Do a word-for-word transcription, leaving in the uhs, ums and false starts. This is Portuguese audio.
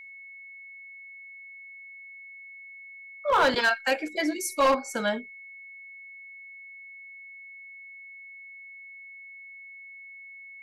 Olha, até que fez um esforço, né?